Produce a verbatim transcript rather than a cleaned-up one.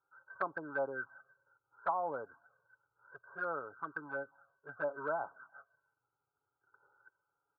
something that is solid, secure, something that is at rest.